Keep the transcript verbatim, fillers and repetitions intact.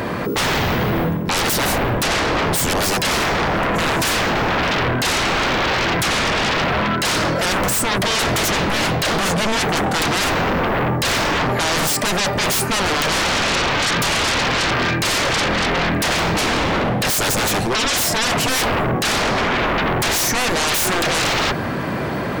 Sakin, sakin, şöyle, şöyle.